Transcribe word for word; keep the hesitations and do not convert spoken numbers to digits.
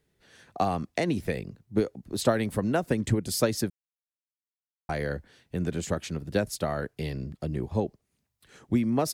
Um, anything, starting from nothing to a decisive fire in the destruction of the Death Star in A New Hope. We must